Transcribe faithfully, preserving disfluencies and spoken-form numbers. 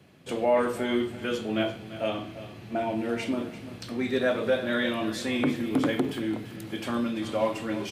To water, food, visible net, uh, malnourishment. We did have a veterinarian on the scene who was able to determine these dogs were in the